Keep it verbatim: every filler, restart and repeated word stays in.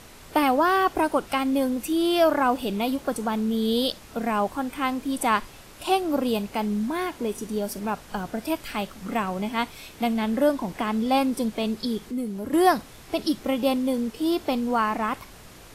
แต่ว่าปรากฏการณ์หนึ่งที่เราเห็นในยุคปัจจุบันนี้เราค่อนข้างที่จะเข่งเรียนกันมากเลยทีเดียวสำหรับประเทศไทยของเรานะคะดังนั้นเรื่องของการเล่นจึงเป็นอีกหนึ่งเรื่องเป็นอีกประเด็นหนึ่งที่เป็นวาระ